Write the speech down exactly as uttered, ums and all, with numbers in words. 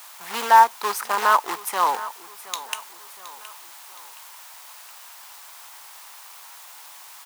Villa Toscana Hotel.